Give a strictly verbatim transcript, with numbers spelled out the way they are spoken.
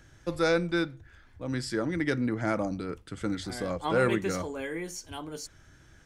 It's ended. Let me see. I'm gonna get a new hat on to to finish this right, off. I'm there gonna make we this go. Hilarious, and I'm gonna.